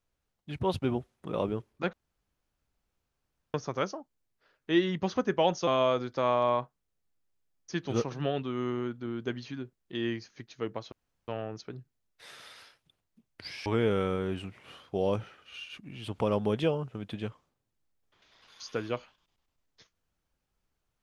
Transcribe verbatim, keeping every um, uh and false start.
J'y pense, mais bon, on verra bien. D'accord, c'est intéressant. Et ils pensent quoi tes parents de ça, de ta, tu sais, ton Va- changement de, de, d'habitude et fait que tu vas partir en Espagne? Ouais, euh, ils ont... ouais, ils ont pas leur mot à dire, hein, j'ai envie de te dire. C'est-à-dire?